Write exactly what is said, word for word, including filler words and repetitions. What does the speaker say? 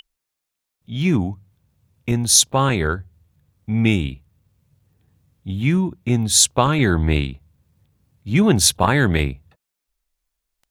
You inspire me. You inspire me. You inspire me.